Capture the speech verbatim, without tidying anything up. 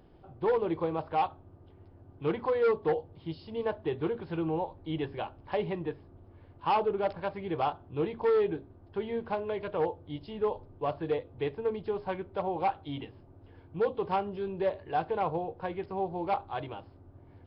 どう乗り越えますか？乗り越えようと必死になって努力するのもいいですが、大変です。ハードルが高すぎれば乗り越えるという考え方を一度忘れ、別の道を探った方がいいです。もっと単純で楽な方解決方法があります。